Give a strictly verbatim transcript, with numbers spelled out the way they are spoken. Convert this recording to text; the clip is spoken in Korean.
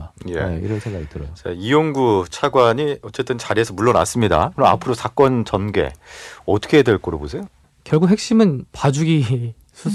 예. 네, 이런 생각이 들어요. 자, 이용구 차관이 어쨌든 자리에서 물러났습니다. 그럼 앞으로 사건 전개 어떻게 해야 될 거로 보세요? 결국 핵심은 봐주기